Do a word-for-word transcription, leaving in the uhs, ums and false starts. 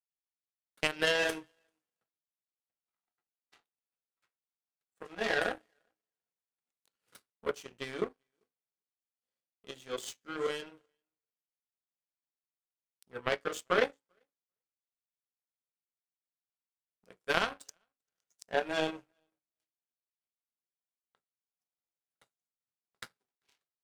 And then from there, what you do is you'll screw in your microspray like that, and then